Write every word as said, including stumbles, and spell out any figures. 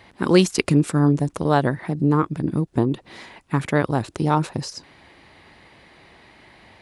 At least it confirmed that the letter had not been opened after it left the office.